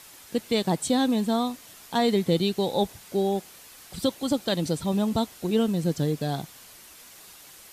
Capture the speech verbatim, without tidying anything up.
그때 같이 하면서 아이들 데리고 업고 구석구석 다니면서 서명 받고 이러면서 저희가